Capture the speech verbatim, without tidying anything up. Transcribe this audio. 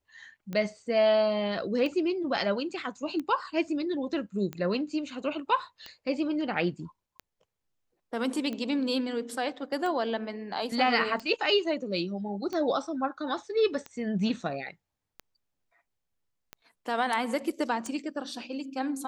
بس آه، وهاتي منه بقى لو انت هتروحي البحر، هاتي منه الووتر بروف. لو انت مش هتروحي البحر، هاتي منه العادي. طب انتي بتجيبي منين، من ويب سايت وكده ولا من اي لا لا، صيدلية؟ هتلاقيه في اي صيدليه، هو موجود، هو اصلا ماركه مصري بس نظيفه يعني. طب انا عايزاكي تبعتيلي كده، ترشحي لي كام